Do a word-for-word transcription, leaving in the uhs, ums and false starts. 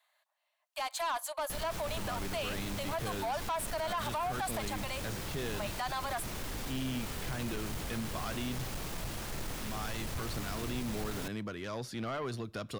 त्याच्या आजूबाजूला कोणी नव्हते तेव्हा तो बॉल पास करायला हवा होताच त्याच्याकडे. मैदानावर he kind of embodied my personality more than anybody else. You know, I always looked up to